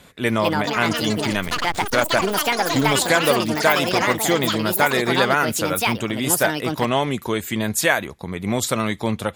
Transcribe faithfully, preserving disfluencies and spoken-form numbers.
le norme anti-inquinamento. Si tratta di uno scandalo di tali proporzioni, di una tale rilevanza dal punto di vista economico e finanziario, come dimostrano i contraccolpi